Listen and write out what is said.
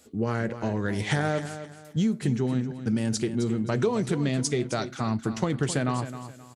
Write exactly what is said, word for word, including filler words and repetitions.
wide already have. You can join the Manscaped movement by going to manscaped dot com for twenty percent off